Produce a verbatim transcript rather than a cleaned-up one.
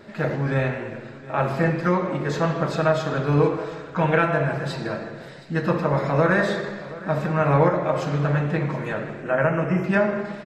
que acuden al centro y que son personas sobre todo con grandes necesidades. Y estos trabajadores hacen una labor absolutamente encomiable. La gran noticia